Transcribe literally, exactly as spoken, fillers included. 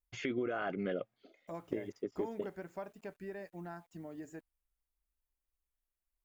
figurarmelo. Ok, sì, sì, comunque sì, sì. Per farti capire un attimo gli esercizi